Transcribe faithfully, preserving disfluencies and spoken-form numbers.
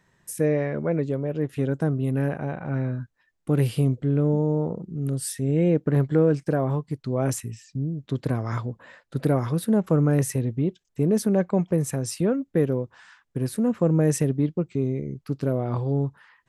Se- bueno, yo me refiero también a, a- a, por ejemplo, no sé, por ejemplo, el trabajo que tú haces, ¿sí? Tu trabajo. Tu trabajo es una forma de servir. Tienes una compensación, pero, pero es una forma de servir porque tu trabajo